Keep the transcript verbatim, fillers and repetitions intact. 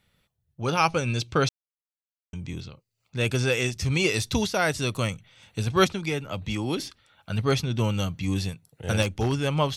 what happened in this person abuser? Like, cause it, to me, it's two sides to the coin. It's the person who getting abused and the person who doing the abusing, yeah. and like both of them have